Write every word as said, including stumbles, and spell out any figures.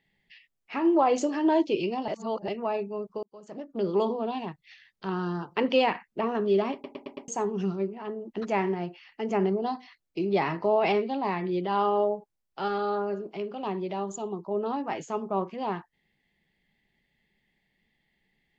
Hắn quay xuống hắn nói chuyện á, lại thôi lại quay cô, cô cô sẽ bắt được luôn. Cô nói là à, anh kia đang làm gì đấy. Xong rồi anh anh chàng này anh chàng này mới nói dạ cô em có làm gì đâu. Ờ, em có làm gì đâu. Xong mà cô nói vậy xong rồi thế là